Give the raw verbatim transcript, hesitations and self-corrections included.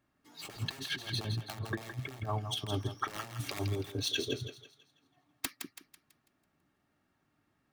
For this reason, I would like to announce my withdrawal from your festival.